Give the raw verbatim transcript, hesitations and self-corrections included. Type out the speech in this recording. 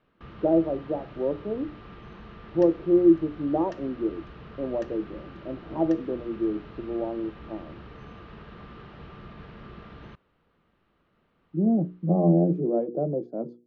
guys like Zach Wilson, who are clearly just not engaged in what they're doing and haven't been engaged for the longest time. Yeah, no, yeah, you're right. That makes sense.